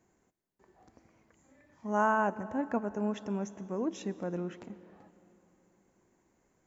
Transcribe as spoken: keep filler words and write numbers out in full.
ладно только потому что мы с тобой лучшие подружки